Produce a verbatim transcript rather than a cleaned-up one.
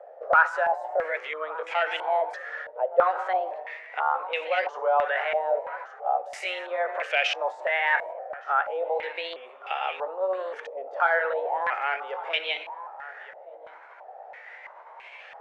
process for reviewing department heads. I don't think um, it works well to have um, senior professional staff uh, able to be uh, removed entirely on the opinion